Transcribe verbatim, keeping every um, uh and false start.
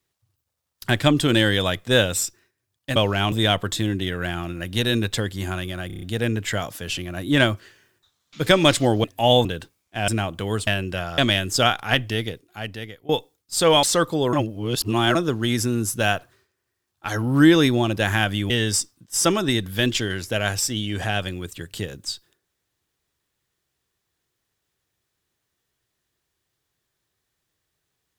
I come to an area like this and around the opportunity around, and I get into turkey hunting and I get into trout fishing, and I, you know, become much more all-in as an outdoors. And, uh, yeah, man, so I, I dig it. I dig it. Well, so I'll circle around with one of the reasons that I really wanted to have you is some of the adventures that I see you having with your kids.